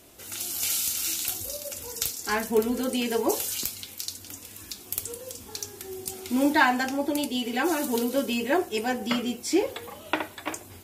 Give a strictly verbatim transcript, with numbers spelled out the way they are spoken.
আর হলুদও দিয়ে দেবো, নুনটা আন্দাজ মতনই দিয়ে দিলাম, আর হলুদও দিয়ে দিলাম। এবার দিয়ে দিচ্ছি